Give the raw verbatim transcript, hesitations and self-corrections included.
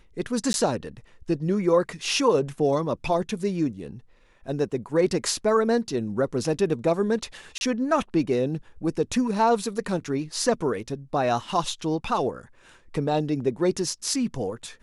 It was decided that New York should form a part of the Union, and that the great experiment in representative government should not begin with the two halves of the country separated by a hostile power, commanding the greatest seaport